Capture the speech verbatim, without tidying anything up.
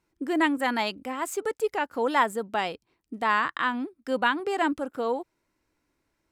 गोनां जानाय गासिबो टिकाखौ लाजोब्बाय। दा आं गोबां बेरामफोरखौ